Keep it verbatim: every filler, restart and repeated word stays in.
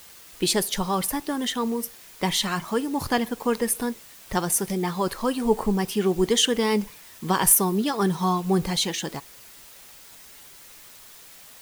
بیش از چهارصد دانش آموز در شهرهای مختلف کردستان توسط نهادهای حکومتی ربوده شدند و اسامی آنها منتشر شده.